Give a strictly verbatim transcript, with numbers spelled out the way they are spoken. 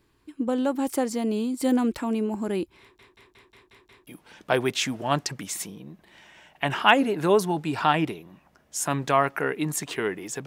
वल्लभाचार्यनि जोनोम थावनि महरै by which you want to be seen, and hiding, those will be hiding some darker insecurities.